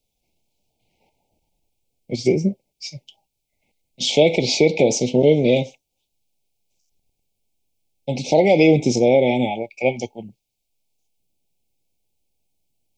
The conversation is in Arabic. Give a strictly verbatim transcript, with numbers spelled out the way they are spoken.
مش ديزني؟ مش فاكر الشركة بس مش مهم يعني. انت بتتفرجي عليه وانت صغيرة يعني على الكلام ده كله؟